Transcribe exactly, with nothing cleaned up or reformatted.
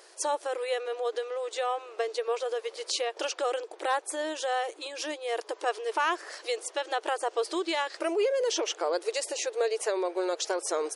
co oferujemy młodym ludziom. Będzie można dowiedzieć się troszkę o rynku pracy, że inżynier to pewny fach, więc pewna praca po studiach. Promujemy naszą szkołę, dwudzieste siódme Liceum Ogólnokształcące.